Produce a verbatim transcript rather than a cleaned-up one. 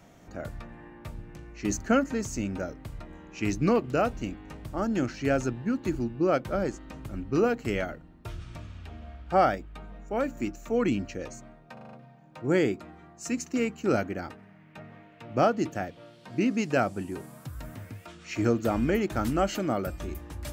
her. She is currently single. She is not dating. Onion, she has a beautiful black eyes and black hair. Height five feet four inches. Weight sixty-eight kilograms. Body type B B W. She holds American nationality.